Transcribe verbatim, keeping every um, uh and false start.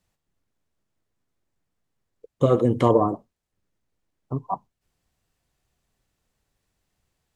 طاجن طبعا.